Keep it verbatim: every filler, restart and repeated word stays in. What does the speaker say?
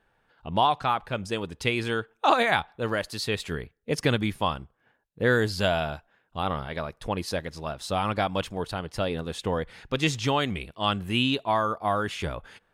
A mall cop comes in with a taser. Oh, yeah, the rest is history. It's going to be fun. There's, uh, I don't know, I got like twenty seconds left, so I don't got much more time to tell you another story. But just join me on The R R Show.